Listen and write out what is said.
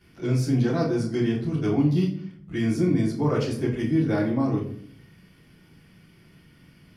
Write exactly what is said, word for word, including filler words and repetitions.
însângerat de zgârieturi de unghii, prinzând din zbor aceste priviri de animaluri.